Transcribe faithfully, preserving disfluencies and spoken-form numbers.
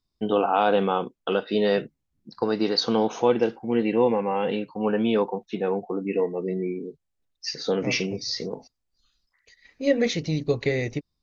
pendolare, ma alla fine, come dire, sono fuori dal comune di Roma, ma il comune mio confina con quello di Roma, quindi s- sono Ok. vicinissimo. Io invece ti dico che